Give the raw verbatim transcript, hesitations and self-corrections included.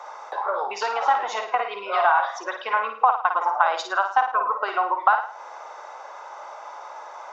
Bisogna sempre cercare di migliorarsi, perché non importa cosa fai, ci sarà sempre un gruppo di Longobardi